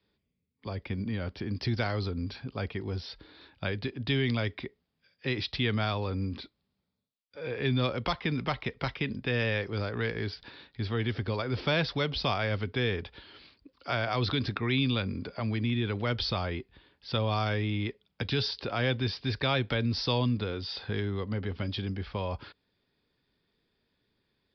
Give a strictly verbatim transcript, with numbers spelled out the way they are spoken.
like in, you know, in two thousand, like it was like d- doing like H T M L and uh, in the back in back back in there, it was like it was, it was very difficult. Like the first website I ever did, uh, I was going to Greenland and we needed a website, so I I just I had this this guy Ben Saunders, who maybe I've mentioned him before.